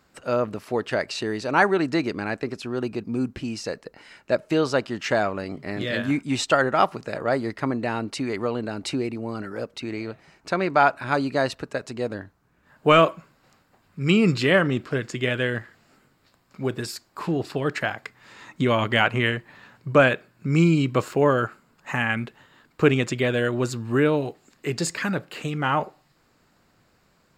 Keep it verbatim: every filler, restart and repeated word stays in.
of the four-track series, and I really dig it, man. I think it's a really good mood piece that that feels like you're traveling, and, yeah. and you, you started off with that, right? You're coming down two, rolling down two eighty-one or up two eighty-one. Tell me about how you guys put that together. Well, me and Jeremy put it together with this cool four-track you all got here, but me beforehand putting it together was real. It just kind of came out